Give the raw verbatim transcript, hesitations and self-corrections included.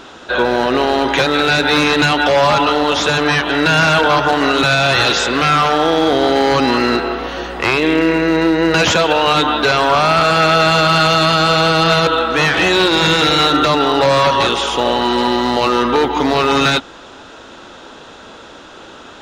كونوا كالذين قالوا سمعنا وهم لا يسمعون إن شر الدواب عند الله الصم البكم الذين